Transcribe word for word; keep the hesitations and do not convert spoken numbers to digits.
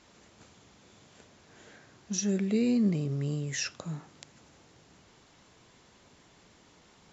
желейный мишка